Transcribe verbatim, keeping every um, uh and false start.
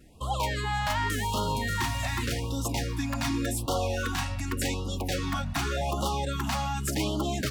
There's nothing in this world I can take away from my girl.